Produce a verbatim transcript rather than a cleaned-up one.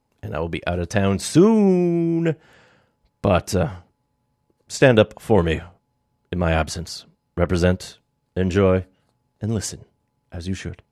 and I will be out of town soon. But uh, stand up for me in my absence. Represent, enjoy, and listen, as you should.